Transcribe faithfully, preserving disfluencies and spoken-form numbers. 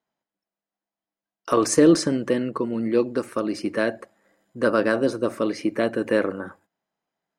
El cel s'entén com un lloc de felicitat, de vegades de felicitat eterna.